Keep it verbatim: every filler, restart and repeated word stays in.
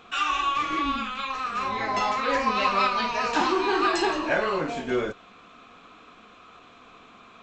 Everyone should do it.